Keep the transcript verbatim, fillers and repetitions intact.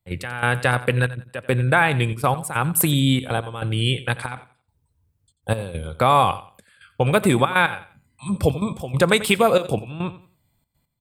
จะจะเป็นจะเป็นได้หนึ่ง สอง สาม สี่อะไรประมาณนี้นะครับเออก็ผมก็ถือว่าผมผมจะไม่คิดว่าเออผม